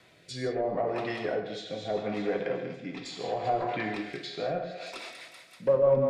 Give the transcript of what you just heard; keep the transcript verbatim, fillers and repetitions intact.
The alarm L E D, I just don't have any red L E Ds, so I'll have to fix that. But um.